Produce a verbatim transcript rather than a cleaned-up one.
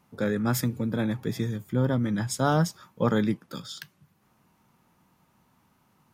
aunque además se encuentran especies de flora amenazadas o relictos.